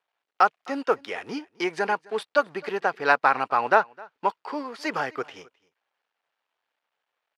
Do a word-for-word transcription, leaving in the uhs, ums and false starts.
अत्यन्त ज्ञानी एकजना पुस्तक विक्रेता फेला पार्न पाउँदा म खुसी भएको थिएँ।